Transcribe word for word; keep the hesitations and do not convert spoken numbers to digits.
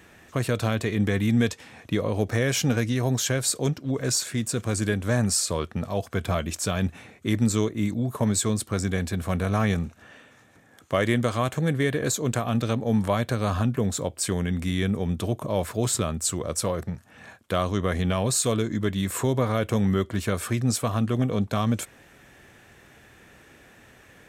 Sprecher teilte in Berlin mit, die europäischen Regierungschefs und U S-Vizepräsident Vance sollten auch beteiligt sein, ebenso E U-Kommissionspräsidentin von der Leyen. Bei den Beratungen werde es unter anderem um weitere Handlungsoptionen gehen, um Druck auf Russland zu erzeugen. Darüber hinaus solle über die Vorbereitung möglicher Friedensverhandlungen und damit